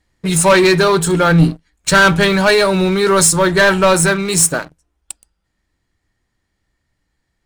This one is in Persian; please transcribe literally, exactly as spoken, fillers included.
بیفایده و طولانی. کمپین های عمومی رسواگر لازم نیستند.